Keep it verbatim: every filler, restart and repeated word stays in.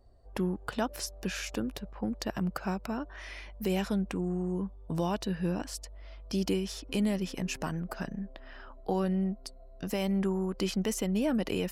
Du klopfst bestimmte Punkte am Körper, während du Worte hörst, die dich innerlich entspannen können. Und wenn du dich ein bisschen näher mit E F